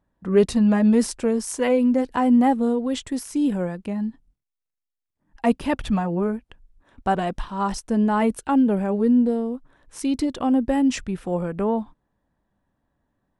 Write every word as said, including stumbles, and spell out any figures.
written my mistress saying that I never wished to see her again. I kept my word, but I passed the nights under her window, seated on a bench before her door.